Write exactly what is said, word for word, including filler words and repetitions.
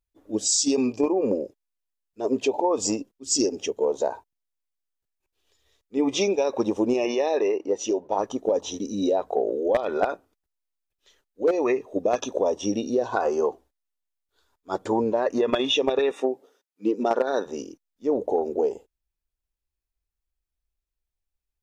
usiyemdhulumu na mchokozi usiyemchokoza. Ni ujinga kujivunia yale yasiyobaki kwa ajili yako, wala wewe hubaki kwa ajili ya hayo. Matunda ya maisha marefu ni maradhi ya ukongwe.